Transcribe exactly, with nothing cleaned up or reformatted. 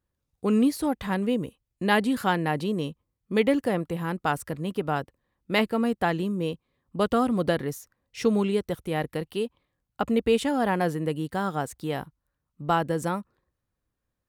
انیس سو اٹھانوے میں ناجی خان ناجی نے مڈل کا امتحان پاس کرنے کے بعد محکمہ تعلیم میں بطور مدرس شمولیت اختیار کرکے اپنے پیشہ ورانہ زندگی کا آغاز کیا بعد ازاں